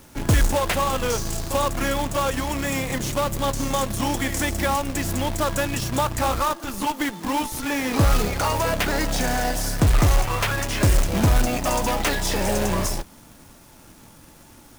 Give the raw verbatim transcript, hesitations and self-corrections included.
Die Portale, Fabre und Ayuni, im schwarzmatten Mansuri, ficke Andis Mutter, denn ich mag Karate so wie Bruce Lee. Money over bitches, money over bitches.